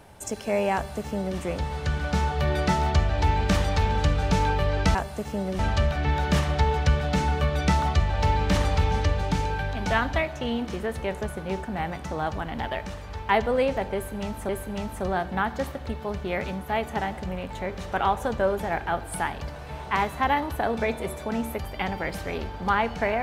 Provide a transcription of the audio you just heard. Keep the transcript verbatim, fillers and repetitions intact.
to carry out the kingdom dream. Out the kingdom. In John thirteen, Jesus gives us a new commandment to love one another. I believe that this means, this means to love not just the people here inside Sarang Community Church, but also those that are outside. As Sarang celebrates its twenty-sixth anniversary, my prayer